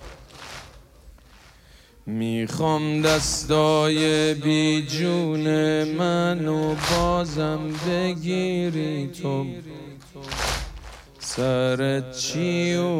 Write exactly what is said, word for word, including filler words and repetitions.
میخوام دستای بی جون منو بازم بگیری تو سرت چی